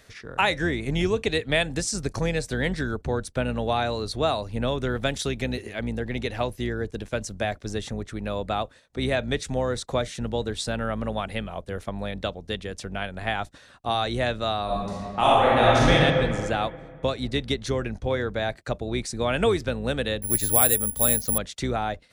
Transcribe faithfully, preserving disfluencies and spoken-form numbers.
Sure. I agree. And you look at it, man, this is the cleanest their injury report's been in a while as well. You know, they're eventually going to, I mean, they're going to get healthier at the defensive back position, which we know about. But you have Mitch Morris questionable, their center. I'm going to want him out there if I'm laying double digits or nine and a half. Uh, you have, um, out right now, Jermaine Edmonds is out. But you did get Jordan Poyer back a couple weeks ago. And I know he's been limited, which is why they've been playing so much too high.